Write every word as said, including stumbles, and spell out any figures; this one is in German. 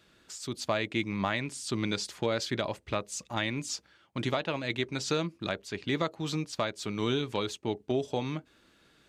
sechs zu zwei gegen Mainz, zumindest vorerst wieder auf Platz eins. Und die weiteren Ergebnisse: Leipzig-Leverkusen zwei zu null, Wolfsburg-Bochum